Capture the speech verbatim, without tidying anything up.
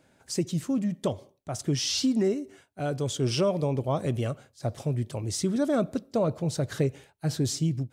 c'est qu'il faut du temps. Parce que chiner euh, dans ce genre d'endroit, eh bien, ça prend du temps. Mais si vous avez un peu de temps à consacrer à ceci, vous